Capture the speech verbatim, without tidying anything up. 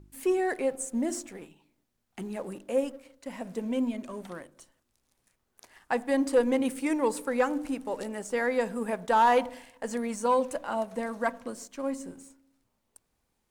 fear its mystery, and yet we ache to have dominion over it. I've been to many funerals for young people in this area who have died as a result of their reckless choices.